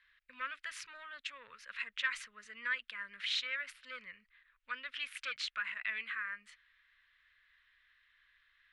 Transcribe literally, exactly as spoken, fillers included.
In one of the smaller drawers of her dresser was a nightgown of sheerest linen, wonderfully stitched by her own hands.